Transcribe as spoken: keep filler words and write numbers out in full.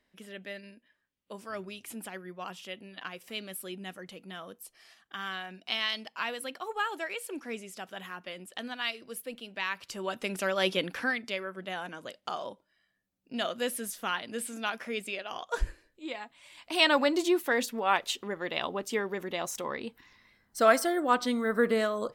because it had been over a week since I rewatched it, and I famously never take notes. Um, and I was like, oh, wow, there is some crazy stuff that happens. And then I was thinking back to what things are like in current day Riverdale, and I was like, oh, no, this is fine. This is not crazy at all. Yeah. Hannah, when did you first watch Riverdale? What's your Riverdale story? So I started watching Riverdale